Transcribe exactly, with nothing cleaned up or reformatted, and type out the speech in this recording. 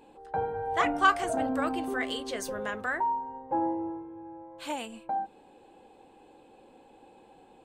That clock has been broken for ages, remember? Hey.